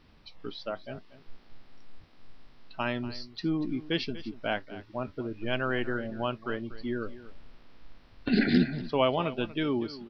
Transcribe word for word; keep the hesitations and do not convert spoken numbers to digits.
per second times two efficiency factors, one for the generator and one for any key earth. So what I wanted to do was